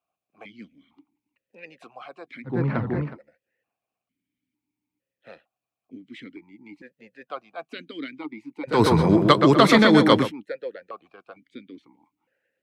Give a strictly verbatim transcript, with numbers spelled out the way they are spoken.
没有啊，那你怎么还在谈国民党？国民党呢？哎，我不晓得你你这你这到底那战斗蓝到底是战斗什么？我到我到现在我也搞不清楚战斗蓝到底在战战斗什么。